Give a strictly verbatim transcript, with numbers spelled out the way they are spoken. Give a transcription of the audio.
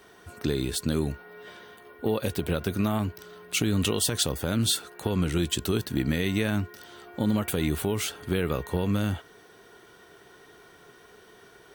gledes nu. Og etter predikene tre hundre og seksoghalvfems kommer rydget ut vi med igjen, og nummer två, vær velkommen.